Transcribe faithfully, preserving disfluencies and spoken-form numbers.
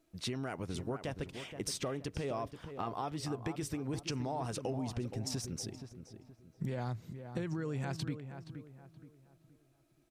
gym rat, with his work ethic. It's starting to pay off. Um, obviously, the biggest thing with Jamal has always been consistency. Yeah, it really has to be.